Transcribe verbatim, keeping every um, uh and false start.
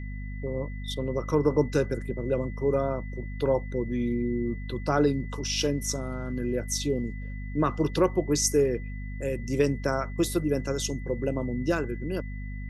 So sono d'accordo con te perché parliamo ancora purtroppo di totale incoscienza nelle azioni, ma purtroppo queste, ehm, diventa questo diventa adesso un problema mondiale perché noi